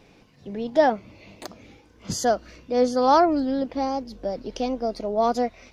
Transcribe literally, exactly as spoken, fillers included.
Here we go. So there's a lot of lily pads, but you can't go to the water.